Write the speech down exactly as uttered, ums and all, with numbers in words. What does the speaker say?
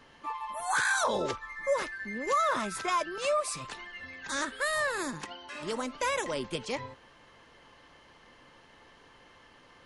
Whoa! What was that music? Uh-huh. You went that away, did you?